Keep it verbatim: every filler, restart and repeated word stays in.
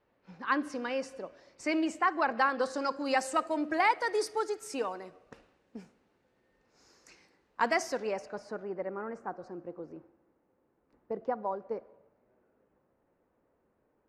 Anzi, maestro, se mi sta guardando sono qui a sua completa disposizione. Adesso riesco a sorridere, ma non è stato sempre così. Perché a volte